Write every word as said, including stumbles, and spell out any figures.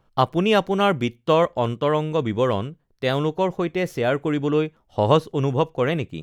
আপুনি আপোনাৰ বিত্তৰ অন্তৰংগ বিৱৰণ তেওঁলোকৰ সৈতে শ্বেয়াৰ কৰিবলৈ সহজ অনুভৱ কৰে নেকি?